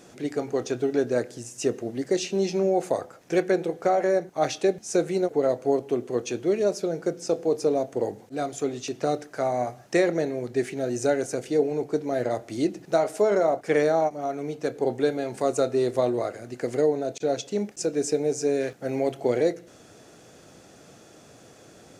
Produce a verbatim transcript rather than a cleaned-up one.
implică în procedurile de achiziție publică și nici nu o fac. Drept pentru care aștept să vină cu raportul procedurii astfel încât să pot să-l aprob. Le-am solicitat ca termenul de finalizare să fie unul cât mai rapid, dar fără a crea anumite probleme în faza de evaluare. Adică vreau în același timp să deseneze în mod corect